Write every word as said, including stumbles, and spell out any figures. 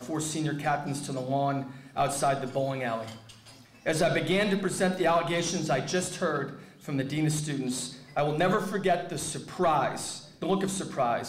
four senior captains to the lawn outside the bowling alley. As I began to present the allegations I just heard from the Dean of Students, I will never forget the surprise, the look of surprise